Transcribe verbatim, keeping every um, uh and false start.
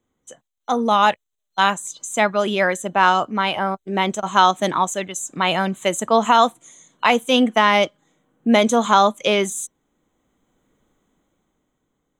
A lot last several years about my own mental health and also just my own physical health. I think that mental health is